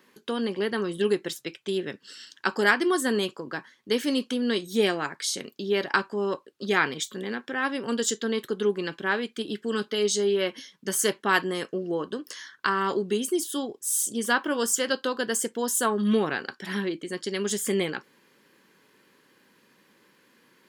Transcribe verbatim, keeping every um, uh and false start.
to ne gledamo iz druge perspektive. Ako radimo za nekoga, definitivno je lakše, jer ako ja nešto ne napravim, onda će to netko drugi napraviti i puno teže je da sve padne u vodu. A u biznisu je zapravo sve do toga da se posao mora napraviti, znači ne može se ne napraviti.